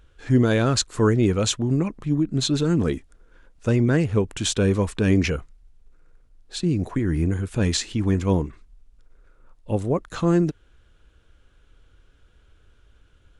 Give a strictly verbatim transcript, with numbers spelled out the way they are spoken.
who may ask for any of us will not be witnesses only. They may help to stave off danger. Seeing query in her face, he went on. Of what kind?